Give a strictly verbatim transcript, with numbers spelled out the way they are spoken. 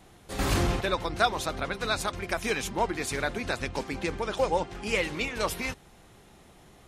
Te lo contamos a través de las aplicaciones móviles y gratuitas de Cope y Tiempo de Juego y el mil doscientos...